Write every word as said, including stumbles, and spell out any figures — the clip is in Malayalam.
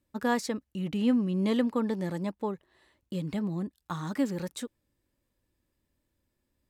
ആകാശം ഇടിയും മിന്നലും കൊണ്ട് നിറഞ്ഞപ്പോൾ എന്റെ മോൻ ആകെ വിറച്ചു.